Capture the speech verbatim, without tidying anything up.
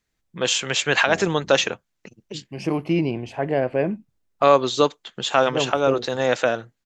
مش مش من الحاجات المنتشرة. مش روتيني، مش حاجة، فاهم؟ اه بالظبط، مش حاجة حاجة مش حاجة مختلفة. روتينية فعلا.